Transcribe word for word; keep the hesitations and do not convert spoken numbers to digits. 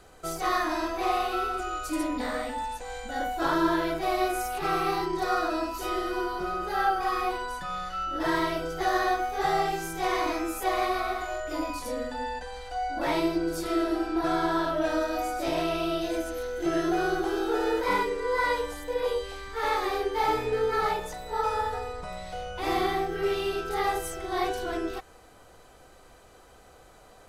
Stop tonight, the farthest candle to the right. Light the first and second too, when tomorrow's day is through. Then light three and then light four. Every dusk light one.